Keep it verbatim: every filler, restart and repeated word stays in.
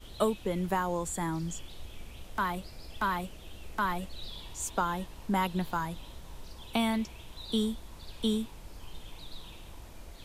Open vowel sounds. I, I, I, spy, magnify. And E, E.